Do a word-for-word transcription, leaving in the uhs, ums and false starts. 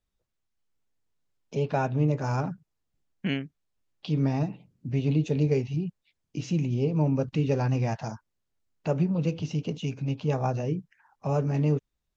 एक आदमी ने कहा हम्म। कि मैं बिजली चली गई थी इसीलिए मोमबत्ती जलाने गया था, तभी मुझे किसी के चीखने की आवाज आई और मैंने